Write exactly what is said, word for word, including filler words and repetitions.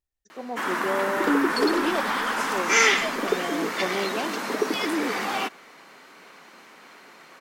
Es como que yo convivo mucho, eh, con ella.